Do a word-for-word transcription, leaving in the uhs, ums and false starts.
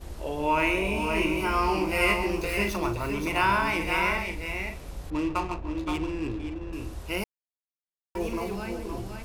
โอ้ยเอาเพชรมึงจะขึ้นสวรรค์ตอนนี้ไม่ได้เพชรมึงต้องมากินเพชร